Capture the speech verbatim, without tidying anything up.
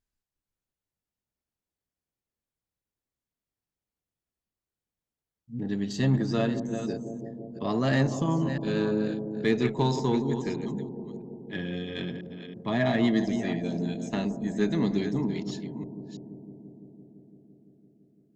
Verebileceğim güzel liste. Vallahi en son e, Better Call Saul'u bitirdim. E, bayağı iyi bir diziydi. Hani sen izledin mi, duydun mu hiç?